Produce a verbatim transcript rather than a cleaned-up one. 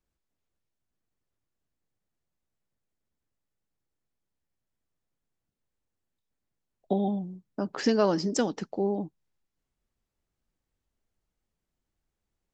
어, 나 그 생각은 진짜 못했고.